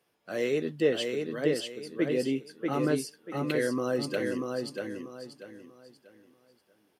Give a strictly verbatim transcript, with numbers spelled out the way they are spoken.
I ate a dish. I ate a rice, dish with spaghetti, spaghetti, hummus, hummus, and caramelized, caramelized onions.